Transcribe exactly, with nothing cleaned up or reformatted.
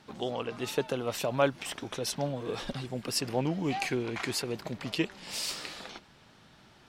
Bon, la défaite, elle va faire mal puisqu'au classement, euh, ils vont passer devant nous et que, que ça va être compliqué.